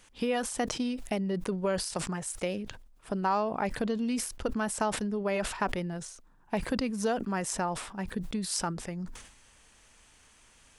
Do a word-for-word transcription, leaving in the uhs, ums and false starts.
Here, said he, ended the worst of my state, for now I could at least put myself in the way of happiness. I could exert myself, I could do something.